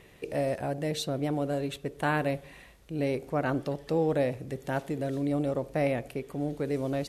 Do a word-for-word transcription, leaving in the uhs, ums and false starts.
Eh, adesso abbiamo da rispettare le quarantotto ore dettate dall'Unione Europea, che comunque devono essere